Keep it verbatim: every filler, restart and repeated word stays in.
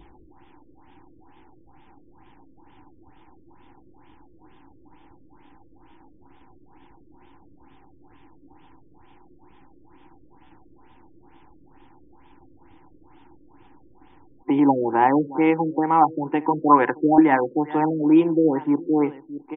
Sí, la verdad es que es un tema bastante controversial y a veces suena lindo decir que,